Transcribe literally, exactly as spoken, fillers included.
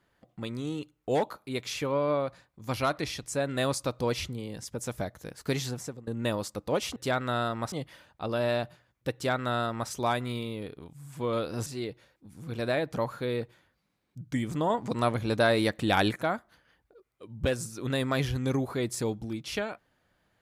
Мені ок, якщо вважати, що це не остаточні спецефекти. Скоріше за все, вони не остаточні. Тетяна Маслані, але Тетяна Маслані в виглядає трохи дивно. Вона виглядає як лялька. Без, у неї майже не рухається обличчя.